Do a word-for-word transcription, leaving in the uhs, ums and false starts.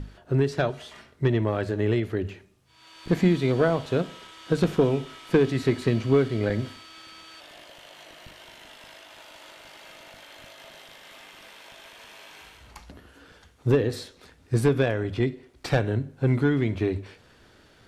and this helps minimise any leverage. If using a router, has a full thirty-six inch working length, this is the Vari jig, tenon and grooving jig.